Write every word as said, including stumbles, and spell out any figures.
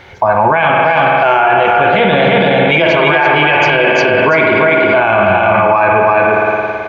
final round, round, uh, and they put him in, him in, and he got to, he got to, he got to, to break it, break it. Um, I don't know why, but why, but